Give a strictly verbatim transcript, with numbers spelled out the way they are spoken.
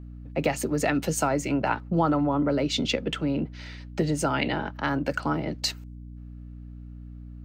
I guess it was emphasizing that one-on-one relationship between the designer and the client.